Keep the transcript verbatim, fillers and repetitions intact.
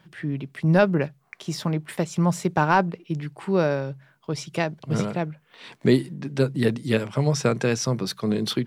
plus, les plus nobles qui sont les plus facilement séparables et du coup euh, recyclables. recyclables. Voilà. Mais il y, y a vraiment, c'est intéressant parce qu'on a une,